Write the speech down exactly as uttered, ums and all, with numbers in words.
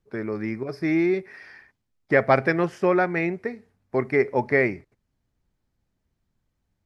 Te lo digo así, que aparte no solamente, porque, ok,